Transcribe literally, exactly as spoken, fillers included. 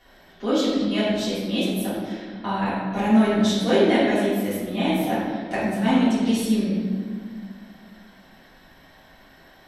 Позже, примерно в шесть месяцев, а, параноидно-шизоидная позиция сменяется так называемой депрессивной.